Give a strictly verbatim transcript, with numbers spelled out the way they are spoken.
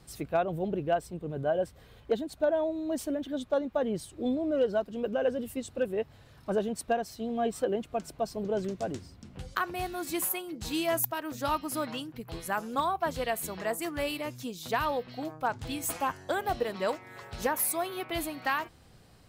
Ficaram, vão brigar sim por medalhas e a gente espera um excelente resultado em Paris. O número exato de medalhas é difícil prever, mas a gente espera sim uma excelente participação do Brasil em Paris. A menos de cem dias para os Jogos Olímpicos, a nova geração brasileira que já ocupa a pista Ana Brandão já sonha em representar